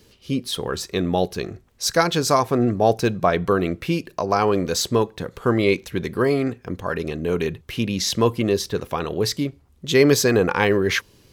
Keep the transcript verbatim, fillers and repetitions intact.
heat source in malting. Scotch is often malted by burning peat, allowing the smoke to permeate through the grain, imparting a noted peaty smokiness to the final whiskey. Jameson and Irish